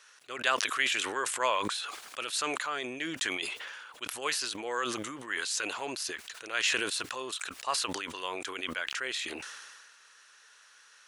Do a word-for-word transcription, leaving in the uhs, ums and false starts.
No doubt the creatures were frogs, but of some kind new to me, with voices more lugubrious and homesick than I should have supposed could possibly belong to any Bactrician.